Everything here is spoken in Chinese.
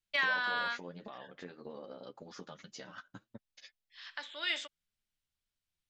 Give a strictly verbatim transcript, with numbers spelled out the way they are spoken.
不要跟我呀，说你把我这个公司当成家。啊，所以说。